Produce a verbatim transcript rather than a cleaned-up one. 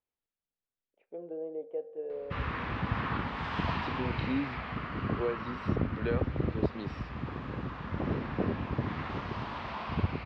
Tu peux me donner les quatre... Euh... Arctic Monkeys, Oasis, Blur, The Smiths.